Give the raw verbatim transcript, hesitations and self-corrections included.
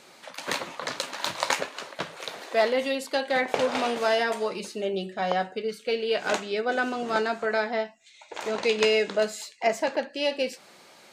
पहले जो इसका कैट फूड मंगवाया वो इसने नहीं खाया, फिर इसके लिए अब ये वाला मंगवाना पड़ा है, क्योंकि ये बस ऐसा करती है कि